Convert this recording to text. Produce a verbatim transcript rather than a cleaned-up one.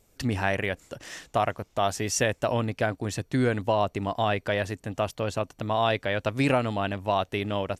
rytmihäiriöt tarkoittaa siis se, että on ikään kuin se työn vaatima aika ja sitten taas toisaalta tämä aika, jota viranomainen vaatii noudat,